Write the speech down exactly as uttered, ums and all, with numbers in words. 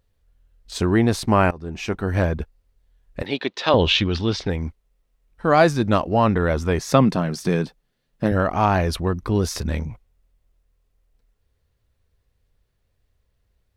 Serena smiled and shook her head, and he could tell she was listening. Her eyes did not wander as they sometimes did, and her eyes were glistening.